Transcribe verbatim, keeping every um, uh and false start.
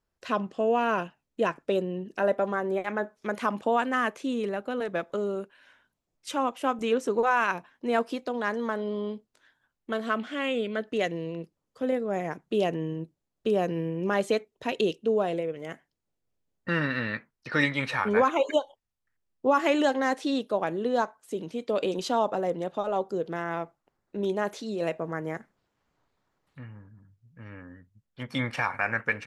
ทำเพราะว่าอยากเป็นอะไรประมาณเนี้ยมันมันทำเพราะว่าหน้าที่แล้วก็เลยแบบเออชอบชอบดีรู้สึกว่าแนวคิดตรงนั้นมันมันทำให้มันเปลี่ยนเขาเรียกว่าไงอะเปลี่ยนเปลี่ยน mindset พระเอกด้วยอะไรแบบเนี้ยอืมอืมคือจริงๆฉากหรือนั้นว่าให้เลือกว่าให้เลือกหน้าที่ก่อนเลือกสิ่งที่ตัวเองชอบอะไรแบบเนี้ยเพราะเราเกิดมามีหน้าที่อะไรประมาณเนี้ยอืมอืมจริงๆฉากนั้นมันเป็น